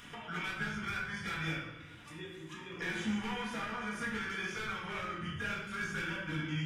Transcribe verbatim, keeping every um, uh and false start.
Le matin, c'est la crise cardiaque. Et souvent, ça, je sais que le médecin envoie à l'hôpital très célèbre de